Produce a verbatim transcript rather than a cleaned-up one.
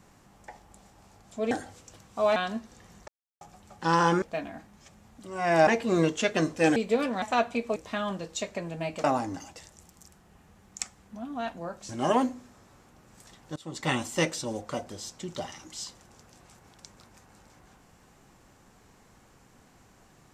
What do you... Oh, I'm um, thinner. Yeah, making the chicken thinner. What are you doing? I thought people pound the chicken to make it... Well, I'm not. Well, that works. Another one? This one's kind of thick, so we'll cut this two times.